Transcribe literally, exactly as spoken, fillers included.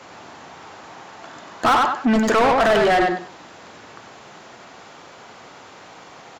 паб метро рояль.